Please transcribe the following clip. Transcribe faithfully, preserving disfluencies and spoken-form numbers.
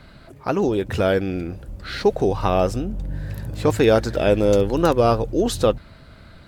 Hallo, ihr kleinen Schokohasen. Ich hoffe, ihr hattet eine wunderbare Oster...